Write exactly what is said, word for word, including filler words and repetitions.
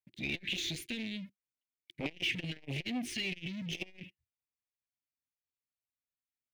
jakiś czas temu mieliśmy najwięcej ludzi